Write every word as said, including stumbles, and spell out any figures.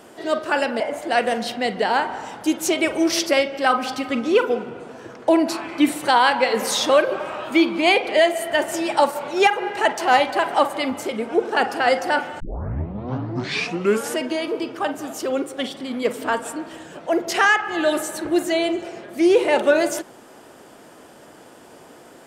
Das Parlament ist leider nicht mehr da. Die C D U stellt, glaube ich, die Regierung. Und die Frage ist schon, wie geht es, dass Sie auf Ihrem Parteitag, auf dem C D U-Parteitag, Beschlüsse gegen die Konzessionsrichtlinie fassen und tatenlos zusehen, wie Herr Rösler